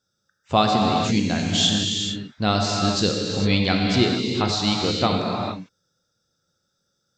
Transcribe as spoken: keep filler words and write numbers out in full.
发现了一具男尸。那死者同源阳介，他是一个荡妇。